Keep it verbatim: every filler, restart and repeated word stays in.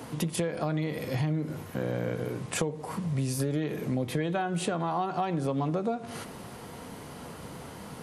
Gittikçe hani hem e, çok bizleri motive eden bir şey ama aynı zamanda da